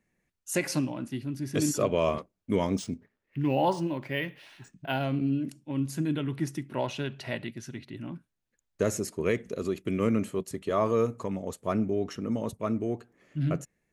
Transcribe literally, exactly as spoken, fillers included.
sechsundneunzig und Sie sind... Das ist aber Nuancen. Nuancen, okay. ähm, und sind in der Logistikbranche tätig, ist richtig, ne? Das ist korrekt. Also ich bin neunundvierzig Jahre, komme aus Brandenburg, schon immer aus Brandenburg. Mhm. Hat